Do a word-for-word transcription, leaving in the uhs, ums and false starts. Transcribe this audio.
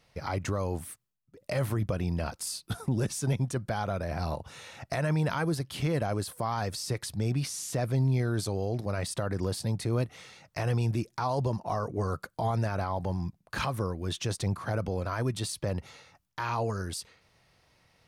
I drove everybody nuts listening to Bat Out of Hell. And I mean, I was a kid. I was five, six, maybe seven years old when I started listening to it. And I mean, the album artwork on that album cover was just incredible. And I would just spend hours